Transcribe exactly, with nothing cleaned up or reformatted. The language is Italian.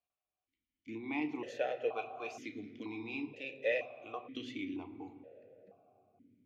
Il metro usato per questi componimenti è l'ottosillabo.